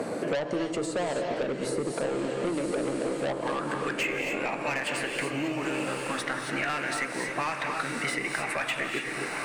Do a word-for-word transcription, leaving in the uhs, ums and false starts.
Poate necesară pe care biserica o impune de-a lungul veacului. După ce apare această turnură constantiniană, secolul patru, când biserica face